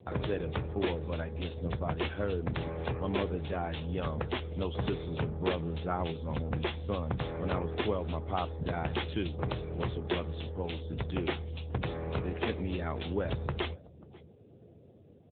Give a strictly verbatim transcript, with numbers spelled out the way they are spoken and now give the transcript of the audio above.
I said it before, but I guess nobody heard me. My mother died young, no sisters or brothers, I was the only son. When I was twelve, my pops died too. What's a brother supposed to do? They sent me out west.